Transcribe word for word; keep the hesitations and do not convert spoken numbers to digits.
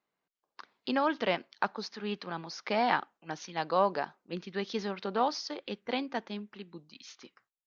Inoltre ha costruito una moschea, una sinagoga, ventidue chiese ortodosse e trenta templi buddisti.